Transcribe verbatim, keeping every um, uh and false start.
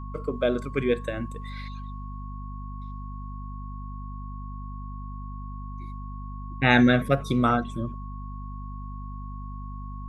troppo bello, troppo divertente. Eh, ma infatti immagino.